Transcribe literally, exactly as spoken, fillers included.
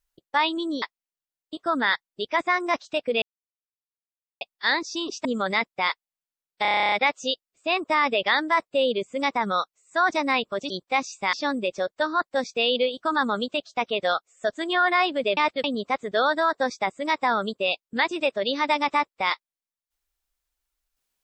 いっぱい見に、リコマ、リカさんが来てくれ。安心したにもなった。あだち、センターで頑張っている姿も、そうじゃないポジ行ったしさ、ションでちょっとホッとしているイコマも見てきたけど、卒業ライブでバートに立つ堂々とした姿を見て、マジで鳥肌が立った。